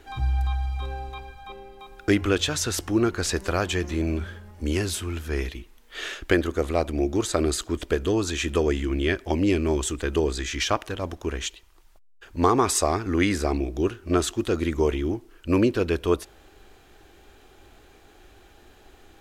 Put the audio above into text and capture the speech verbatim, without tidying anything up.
Îi plăcea să spună că se trage din miezul verii, pentru că Vlad Mugur s-a născut pe douăzeci și doi iunie o mie nouă sute douăzeci și șapte la București. Mama sa, Luiza Mugur, născută Grigoriu, numită de toți